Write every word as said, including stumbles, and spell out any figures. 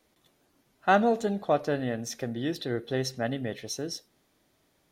Hamilton quaternions can be used to replace many matrices.